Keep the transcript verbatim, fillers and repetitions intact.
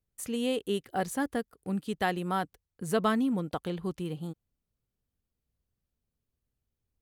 اس لیے ایک عرصہ تک ان کی تعلیمات زبانی منتقل ہوتی رہیں ۔